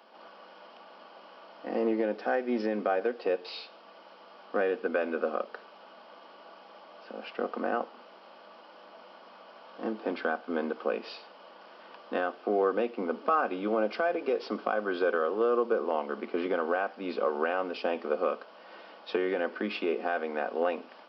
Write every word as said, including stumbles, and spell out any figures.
And you're going to tie these in by their tips right at the bend of the hook. So stroke them out and pinch wrap them into place. Now for making the body, you want to try to get some fibers that are a little bit longer because you're going to wrap these around the shank of the hook. So you're going to appreciate having that length